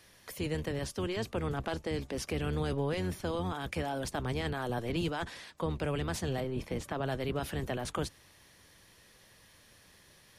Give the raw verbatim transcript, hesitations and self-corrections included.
Occidente de Asturias. Por una parte, el pesquero Nuevo Enzo ha quedado esta mañana a la deriva con problemas en la hélice. Estaba a la deriva frente a las costas